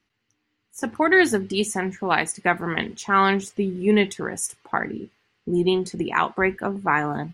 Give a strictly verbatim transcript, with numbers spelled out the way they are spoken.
Supporters of decentralized government challenged the Unitarist Party, leading to the outbreak of violence.